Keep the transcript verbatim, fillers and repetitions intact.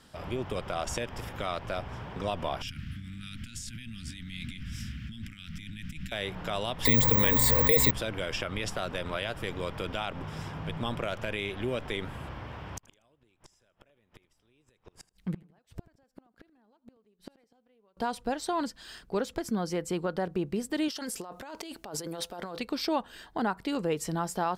viltotā certifikāta glabāšanu. Un tas viennozīmīgi, manuprāt, ir ne tikai kā labs instruments tiesību sargājušām iestādēm, lai atvieglotu to darbu, bet, manuprāt, arī ļoti jaudīgs preventīvs līdzeklis. Vienlaikus paredzēts, ka no krimināla atbildības varēs atbrīvot tās personas, kuras pēc noziedzīgo darbību izdarīšanas labprātīgi paziņos par notikušo un aktīvi veicinās tā